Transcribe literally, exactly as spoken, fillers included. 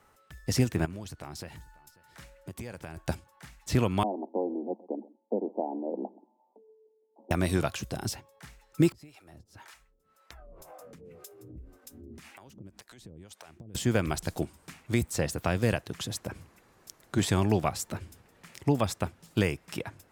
Ja silti me muistetaan se. Me tiedetään, että silloin maailma toimii hetken perisäännöillä. Ja me hyväksytään se. Miksi ihmeessä? Mä uskon, että kyse on jostain paljon syvemmästä kuin vitseistä tai vedätyksestä. Kyse on luvasta. Luvasta leikkiä.